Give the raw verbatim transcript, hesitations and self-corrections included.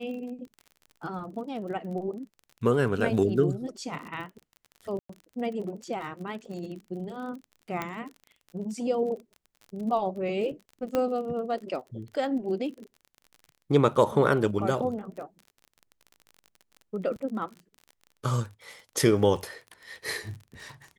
ờ, mỗi ngày một loại bún. Mỗi ngày một Hôm loại nay bún thì đúng không? bún chả. Ừ, hôm nay thì bún chả, mai thì bún ờ, cá, bún riêu, bún bò Huế, vân vân vân vân vân, kiểu Ừ. cứ ăn bún đi. Nhưng mà cậu không ăn được bún Còn đậu. hôm nào kiểu bún đậu nước mắm. Ờ, trừ một.